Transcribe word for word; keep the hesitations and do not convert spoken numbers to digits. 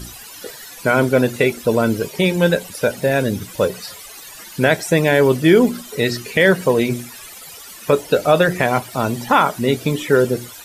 Now I'm going to take the lens that came with it and set that into place. Next thing I will do is carefully put the other half on top, making sure that